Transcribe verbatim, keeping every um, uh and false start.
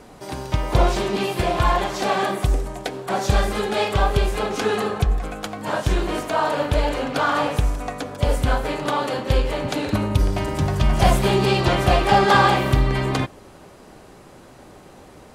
Fortunately, they had a chance, a chance to make all things come true. Now truth is caught up in lies. There's nothing more that they can do. Destiny will take a life.